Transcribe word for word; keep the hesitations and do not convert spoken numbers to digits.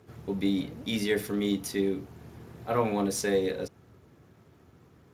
will be easier for me to, I don't want to say a